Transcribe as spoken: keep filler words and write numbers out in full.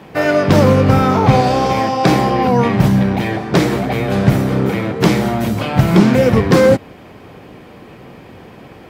Never broke.